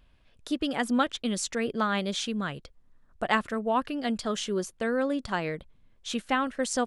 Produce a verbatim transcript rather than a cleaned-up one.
keeping as much in a straight line as she might. But after walking until she was thoroughly tired, she found herself